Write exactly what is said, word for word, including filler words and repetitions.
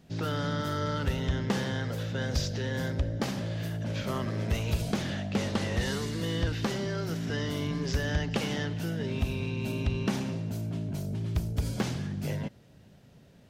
Body manifesting in front of me. Can you help me feel the things I can't believe? Can you